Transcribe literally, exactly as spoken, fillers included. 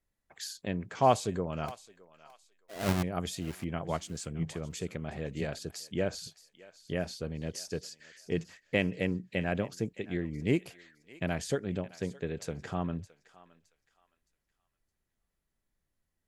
and costs are going up. I mean, obviously, if you're not watching this on YouTube, I'm shaking my head. Yes, it's yes, yes. I mean, it's it's it, and and and I don't think that you're unique, and I certainly don't think that it's uncommon.